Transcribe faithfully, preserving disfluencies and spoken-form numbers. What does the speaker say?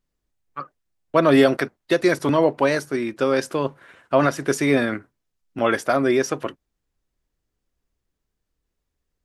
Bueno, y aunque ya tienes tu nuevo puesto y todo esto, aún así te siguen molestando y eso, porque